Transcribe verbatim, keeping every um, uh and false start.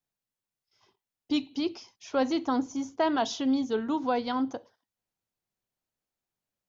Pic-Pic choisit un système à chemise louvoyante.